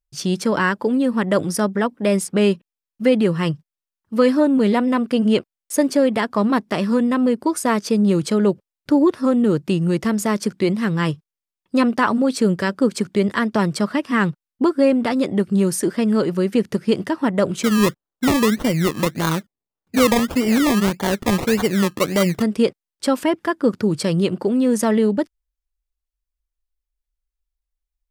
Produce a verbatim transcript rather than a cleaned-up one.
trí châu Á cũng như hoạt động do Blockdance bê vê điều hành. Với hơn mười lăm năm kinh nghiệm, sân chơi đã có mặt tại hơn năm mươi quốc gia trên nhiều châu lục, thu hút hơn nửa tỷ người tham gia trực tuyến hàng ngày. Nhằm tạo môi trường cá cược trực tuyến an toàn cho khách hàng, Book Game đã nhận được nhiều sự khen ngợi với việc thực hiện các hoạt động chuyên nghiệp, mang đến trải nghiệm độc đáo. Điều đáng chú ý là nhà cái còn xây dựng một cộng đồng thân thiện, cho phép các cược thủ trải nghiệm cũng như giao lưu bất